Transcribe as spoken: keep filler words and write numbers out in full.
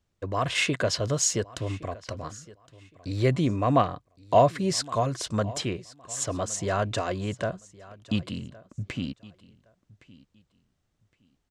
वार्षिकसदस्यत्वं प्राप्तवान्, यदि मम आऴीस् काल्स् मध्ये समस्या जायेत इति भीत्।